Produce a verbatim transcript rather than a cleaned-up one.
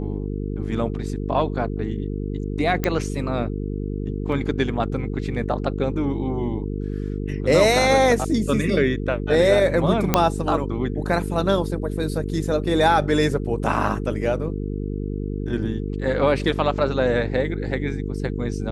do vilão principal, cara, e, e tem aquela cena icônica dele matando o Continental, tacando o... Não, é, cara, sim, sim, sim. Aí, tá, é, é mano, muito massa, tá mano. Doido. O cara fala, não, você não pode fazer isso aqui, sei lá o que, ele, ah, beleza, pô, tá, tá ligado? Ele, é, eu acho que ele fala a frase lá, é regra, regras e consequências, né?